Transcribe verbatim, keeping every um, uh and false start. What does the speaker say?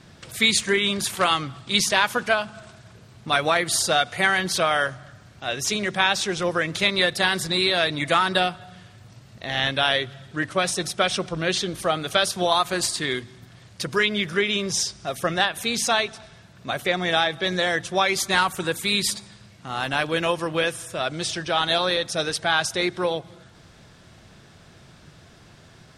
Feast greetings from East Africa. My wife's uh, parents are uh, the senior pastors over in Kenya, Tanzania, and Uganda. And I requested special permission from the festival office to, to bring you greetings uh, from that feast site. My family and I have been there twice now for the feast. Uh, and I went over with uh, Mister John Elliott uh, this past April.